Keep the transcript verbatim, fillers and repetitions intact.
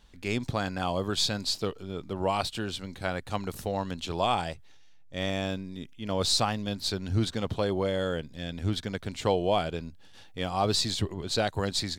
game plan now ever since the the, the roster's been kind of come to form in July, and you know assignments and who's going to play where and, and who's going to control what, and you know obviously Zach Werenski's